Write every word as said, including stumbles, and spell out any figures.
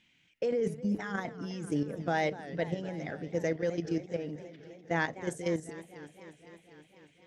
It is not easy, but but hang in there because I really do think that this is